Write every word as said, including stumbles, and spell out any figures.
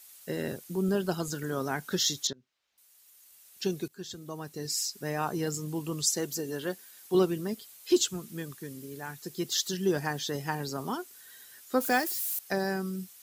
e, bunları da hazırlıyorlar kış için. Çünkü kışın domates veya yazın bulduğunuz sebzeleri bulabilmek hiç mümkün değil. Artık yetiştiriliyor her şey her zaman. Fakat e,